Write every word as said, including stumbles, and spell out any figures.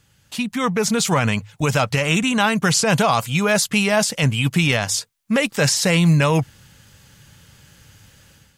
Keep your business running with up to eighty-nine percent off U S P S and U P S. Make the same no